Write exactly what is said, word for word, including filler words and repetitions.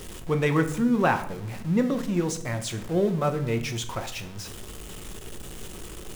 When they were through laughing, Nimbleheels answered Old Mother Nature's questions.